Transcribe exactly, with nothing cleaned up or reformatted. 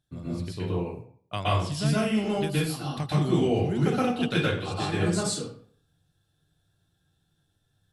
なんですけど、あの機材のタグを上から取ってたりとかして、